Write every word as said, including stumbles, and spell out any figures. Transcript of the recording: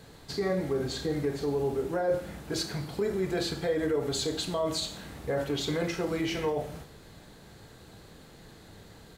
Skin, where the skin gets a little bit red. This completely dissipated over six months after some intralesional